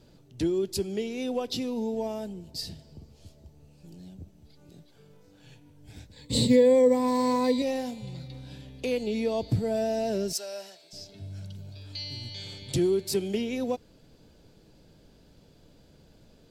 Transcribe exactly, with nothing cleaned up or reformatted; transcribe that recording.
Do to me what you want. Here I am in your presence. Do to me what